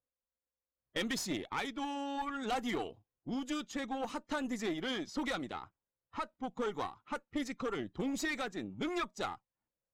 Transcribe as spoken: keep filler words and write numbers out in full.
엠비씨 아이돌 라디오 우주 최고 핫한 디제이를 소개합니다. 핫 보컬과 핫 피지컬을 동시에 가진 능력자